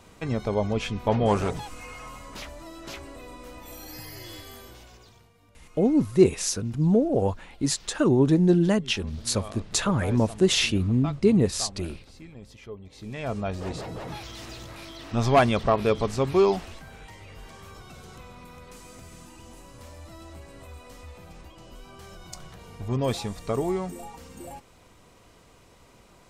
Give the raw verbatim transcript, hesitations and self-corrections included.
это вам очень поможет. All this and more is told in the legends of the time of the Qin dynasty. Еще у них сильнее одна здесь. Название, правда, я подзабыл. Выносим вторую.